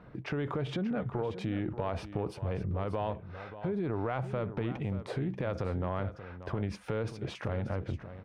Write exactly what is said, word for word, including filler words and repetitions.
Trivia question Trivia brought question to you by Sportsmate Mobile. Who did Rafa beat in two thousand nine to win his first Australian Open?